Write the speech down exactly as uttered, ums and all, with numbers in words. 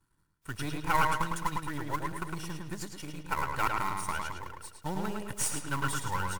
For J D Power twenty twenty-three award information, visit j d power dot com slash awards. Only at Sleep Number stores